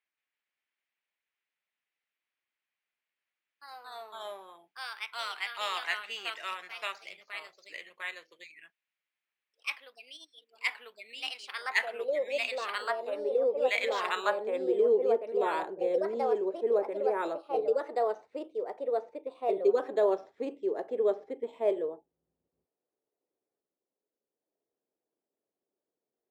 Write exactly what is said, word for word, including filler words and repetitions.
آه، آه آه، أكيد، آه، أكيد، آه، أكيد، نخاف آه، من عيلة نخاف لإنه عيلة نخاف صغيرة. لإنه عيلة صغيرة. أكله جميل والله، أكله لأ إن جميل شاء الله والله، أكله بتعمليه جميل، لأ إن شاء وبيطلع الله بتعمليه جميل، لأ إن شاء وبيطلع الله بتعمليه جميل وحلوة وبيطلع جميل وحلوة وحلوة تعمليه على وصفتي حلوة، أنتِ طول. واخدة وصفتي وأكيد وصفتي أنتِ حلوة. واخدة وصفتي وأكيد وصفتي حلوة.